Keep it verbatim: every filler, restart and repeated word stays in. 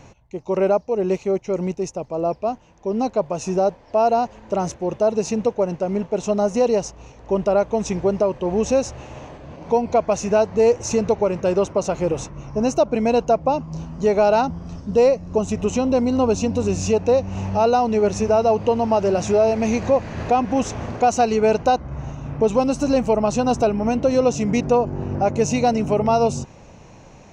que correrá por el eje ocho Ermita-Iztapalapa con una capacidad para transportar de ciento cuarenta mil personas diarias. Contará con cincuenta autobuses con capacidad de ciento cuarenta y dos pasajeros. En esta primera etapa llegará de Constitución de mil novecientos diecisiete a la Universidad Autónoma de la Ciudad de México, Campus Casa Libertad. Pues bueno, esta es la información hasta el momento. Yo los invito a que sigan informados.